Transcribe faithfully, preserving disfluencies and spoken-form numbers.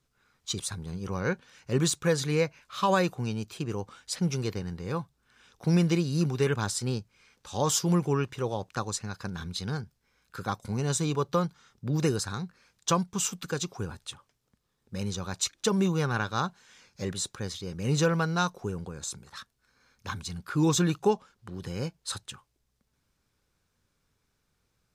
칠십삼 년 일월 엘비스 프레슬리의 하와이 공연이 티비로 생중계되는데요. 국민들이 이 무대를 봤으니 더 숨을 고를 필요가 없다고 생각한 남진은 그가 공연에서 입었던 무대 의상 점프 수트까지 구해왔죠. 매니저가 직접 미국에 날아가 엘비스 프레슬리의 매니저를 만나 구해온 거였습니다. 남진은 그 옷을 입고 무대에 섰죠.